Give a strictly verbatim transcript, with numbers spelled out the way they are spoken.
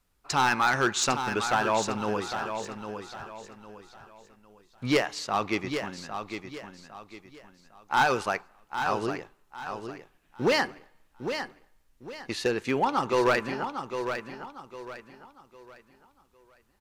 time I heard something beside all the noise. Yes, I'll give you twenty minutes. I'll give you twenty minutes. I'll give you twenty minutes. I was like, hallelujah, hallelujah. When? When? When? He said, if you want, I'll go right now. If you want, I'll go right now. I'll go right now. I'll go right now.